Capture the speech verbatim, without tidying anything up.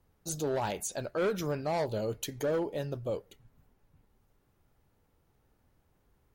his delights and urged Rinaldo to go in the boat.